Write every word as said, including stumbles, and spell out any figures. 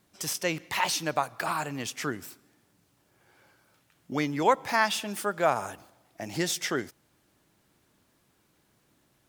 to stay passionate about God and His truth. When your passion for God and His truth